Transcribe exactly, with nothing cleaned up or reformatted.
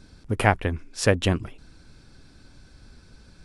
the captain said gently.